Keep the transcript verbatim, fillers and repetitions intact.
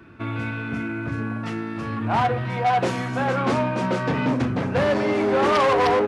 How did you, how did you meddle? Let me go.